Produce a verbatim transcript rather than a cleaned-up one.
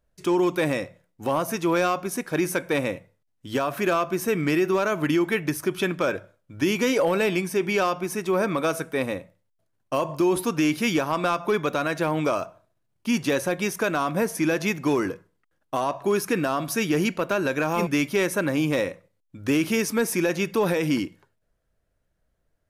Store होते हैं, वहां से जो है आप इसे खरीद सकते हैं, या फिर आप इसे मेरे द्वारा वीडियो के डिस्क्रिप्शन पर दी गई ऑनलाइन लिंक से भी आप इसे जो है मंगा सकते हैं। अब दोस्तों देखिए, यहां मैं आपको ये बताना चाहूंगा कि जैसा कि इसका नाम है शिलाजीत गोल्ड, आपको इसके नाम से यही पता लग रहा है, देखिए ऐसा नहीं है। देखिए इसमें शिलाजीत तो है ही,